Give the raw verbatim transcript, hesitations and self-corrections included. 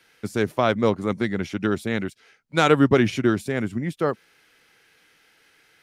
to say five mil because I'm thinking of Shedeur Sanders. Not everybody's Shedeur Sanders. When you start